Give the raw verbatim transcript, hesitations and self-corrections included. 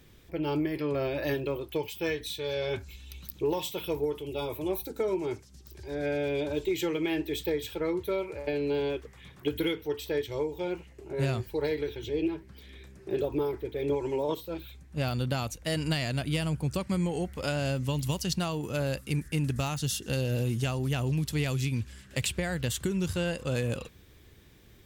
Naar middelen en dat het toch steeds uh, lastiger wordt om daar vanaf te komen. Uh, het isolement is steeds groter en uh, de druk wordt steeds hoger uh, ja. voor hele gezinnen. En dat maakt het enorm lastig. Ja, inderdaad. En nou ja, nou, jij nam contact met me op. Uh, want wat is nou uh, in, in de basis uh, jouw, ja, hoe moeten we jou zien? Expert, deskundige? Uh,